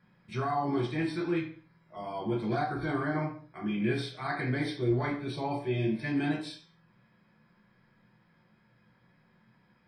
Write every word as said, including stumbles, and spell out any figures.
dry almost instantly uh, with the lacquer thinner in them. I mean, this, I can basically wipe this off in ten minutes.